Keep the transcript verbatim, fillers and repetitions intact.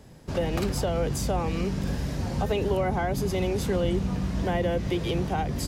Then, so it's um, I think Laura Harris's innings really made a big impact.